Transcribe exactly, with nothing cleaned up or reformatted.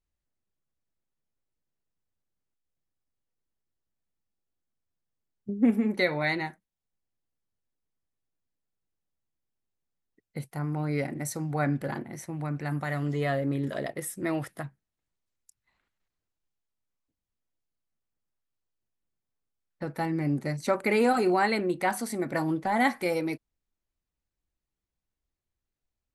Qué buena. Está muy bien, es un buen plan, es un buen plan para un día de mil dólares. Me gusta. Totalmente. Yo creo, igual en mi caso, si me preguntaras, que me